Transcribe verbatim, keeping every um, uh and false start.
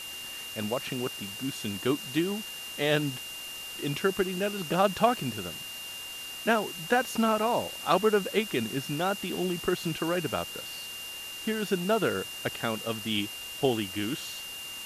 and watching what the goose and goat do, and interpreting that as God talking to them. Now, that's not all. Albert of Aiken is not the only person to write about this. Here's another account of the Holy Goose,